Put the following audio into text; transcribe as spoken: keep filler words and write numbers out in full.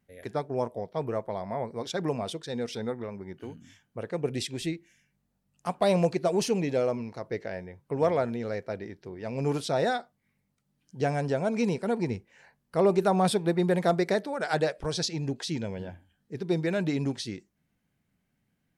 Iya. Kita keluar kota berapa lama? Waktu saya belum masuk, senior-senior bilang begitu. Hmm. Mereka berdiskusi apa yang mau kita usung di dalam K P K ini. Keluarlah nilai tadi itu. Yang menurut saya jangan-jangan gini, karena begini. Kalau kita masuk di pimpinan K P K itu ada ada proses induksi namanya. Itu pimpinan diinduksi.